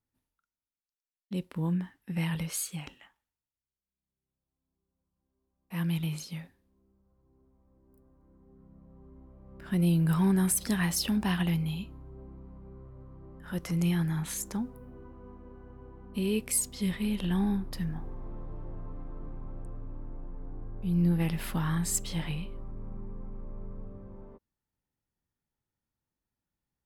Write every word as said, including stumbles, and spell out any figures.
les paumes vers le ciel. Fermez les yeux. Prenez une grande inspiration par le nez. Retenez un instant et expirez lentement. Une nouvelle fois, inspirez.